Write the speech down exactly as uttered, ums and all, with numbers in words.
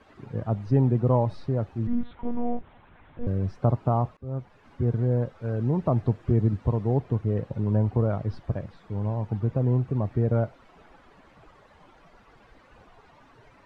eh, aziende grosse acquisiscono eh, start-up per, eh, non tanto per il prodotto che non è ancora espresso, no? completamente, ma per